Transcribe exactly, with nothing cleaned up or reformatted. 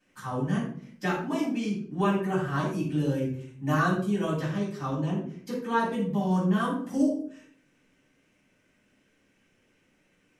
เขานั้นจะไม่มีวันกระหายอีกเลยน้ำที่เราจะให้เขานั้นจะกลายเป็นบ่อน้ำพุ